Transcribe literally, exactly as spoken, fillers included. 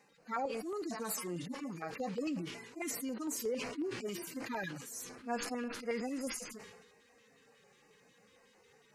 Alguns das ações divulgativas precisam ser intensificadas. Nós temos trezentos e sessenta